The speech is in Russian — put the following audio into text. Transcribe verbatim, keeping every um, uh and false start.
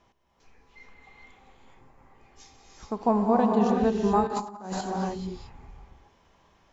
в каком городе живет макс кассий